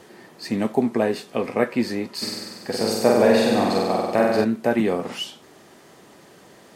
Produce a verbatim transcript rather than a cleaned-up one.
si no compleix els requisits que s'estableixen als apartats anteriors.